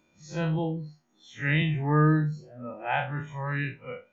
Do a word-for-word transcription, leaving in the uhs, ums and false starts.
symbols, strange words, and the laboratory of